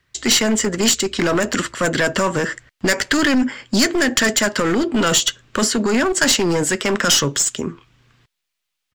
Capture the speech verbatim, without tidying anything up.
tysięcy dwieście kilometrów kwadratowych, na którym jedna trzecia to ludność posługująca się językiem kaszubskim.